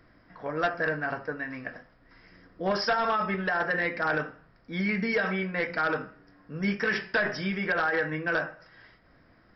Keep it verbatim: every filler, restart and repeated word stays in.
കൊള്ളത്തരം നടത്തുന്ന നിങ്ങൾ Osama bin ലാദനേക്കാളും E D അമീനേക്കാളും നികൃഷ്ട ജീവികളായ നിങ്ങൾ